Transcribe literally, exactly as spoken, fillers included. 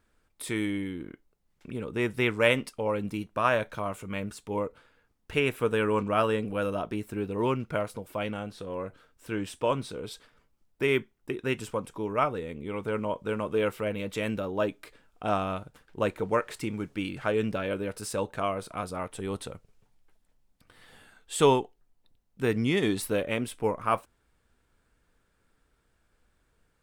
to, you know, they, they rent or indeed buy a car from M Sport, pay for their own rallying, whether that be through their own personal finance or through sponsors. They they, they just want to go rallying. You know, they're not they're not there for any agenda like uh like a works team would be. Hyundai are there to sell cars, as are Toyota. So the news that M Sport have